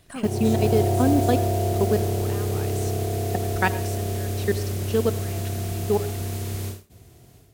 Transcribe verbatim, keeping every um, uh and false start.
has united unlikely political allies, Democratic Senator Kirsten Gillibrand from New York